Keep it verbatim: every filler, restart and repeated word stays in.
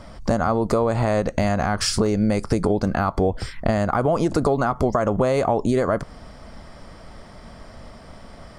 then I will go ahead and actually make the golden apple. And I won't eat the golden apple right away. I'll eat it right